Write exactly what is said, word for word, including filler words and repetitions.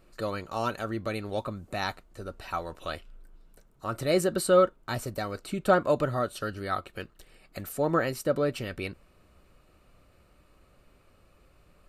going on, everybody, and welcome back to the Power Play. On today's episode, I sit down with two-time open heart surgery occupant and former N C double A champion